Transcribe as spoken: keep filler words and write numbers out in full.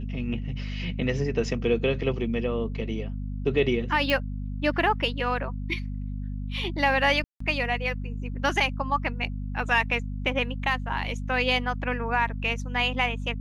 en, en esa situación, pero creo que lo primero que haría. ¿Tú querías? Ah, yo, yo creo que lloro. La verdad, yo creo que lloraría al principio. No sé, es como que me, o sea, que desde mi casa estoy en otro lugar, que es una isla desierta.